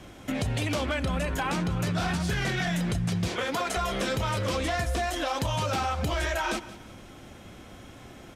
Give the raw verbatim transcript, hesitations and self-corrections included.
Y los menores están en Chile. Me mata o te mato y esa es la moda. Muera.